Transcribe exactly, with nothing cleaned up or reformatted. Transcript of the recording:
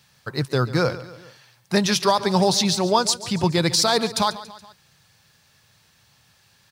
if they're good. Then just dropping a whole season at once, people get excited, talk